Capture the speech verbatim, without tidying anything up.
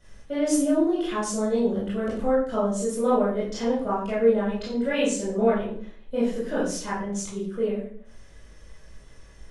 It is the only castle in England where the portcullis is lowered at ten o'clock every night and raised in the morning, if the coast happens to be clear.